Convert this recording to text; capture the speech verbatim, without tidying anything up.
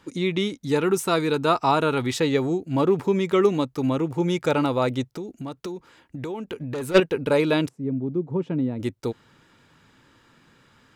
ಇಡಿ ಎರಡು ಸಾವಿರದ ಆರರ ವಿಷಯವು ಮರುಭೂಮಿಗಳು ಮತ್ತು ಮರುಭೂಮೀಕರಣವಾಗಿತ್ತು ಮತ್ತು ಡೋಂಟ್ ಡೆಸರ್ಟ್ ಡ್ರೈಲ್ಯಾಂಡ್ಸ್ ಎಂಬುದು ಘೋಷಣೆಯಾಗಿತ್ತು.